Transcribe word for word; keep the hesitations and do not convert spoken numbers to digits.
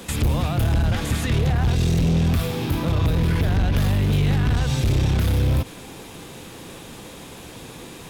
Скоро рассвет, выхода нет.